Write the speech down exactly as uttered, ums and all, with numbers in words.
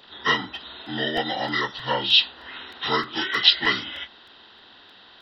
and no one on earth has tried to explain.